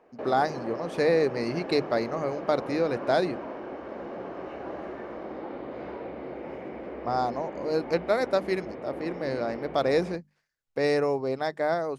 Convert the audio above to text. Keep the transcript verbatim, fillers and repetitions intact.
Un plan, yo no sé, me dije que para irnos a ver un partido al estadio. Mano, el, el plan está firme, está firme, a mí me parece, pero ven acá, o